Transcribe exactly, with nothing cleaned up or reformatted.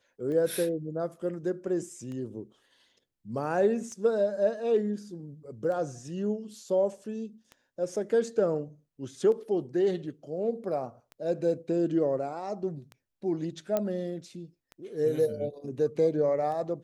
Eu ia terminar ficando depressivo. Mas é, é é isso. Brasil sofre essa questão. O seu poder de compra é deteriorado politicamente, ele Uhum. é deteriorado